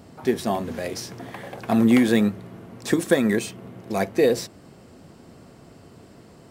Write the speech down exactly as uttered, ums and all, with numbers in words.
octaves on the bass. I'm using two fingers like this.